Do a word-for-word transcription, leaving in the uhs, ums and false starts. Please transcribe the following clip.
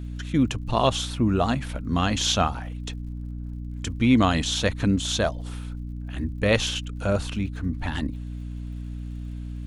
you to pass through life at my side, to be my second self and best earthly companion.